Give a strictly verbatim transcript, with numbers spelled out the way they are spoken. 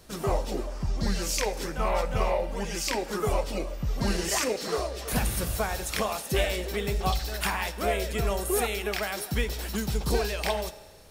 We ain't stopping, nah, nah, we ain't stopping, we ain't stopping. Classified as class A, billing up high grade, you know, say the ram's big, you can call it home.